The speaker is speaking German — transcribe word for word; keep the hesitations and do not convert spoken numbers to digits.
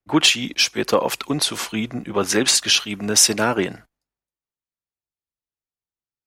Gucci später oft unzufrieden über selbstgeschriebene Szenarien.